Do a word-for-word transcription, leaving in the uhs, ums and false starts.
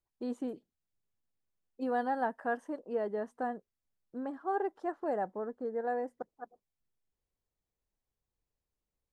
Y sí, iban a la cárcel y allá están mejor que afuera, porque yo la vez pasada,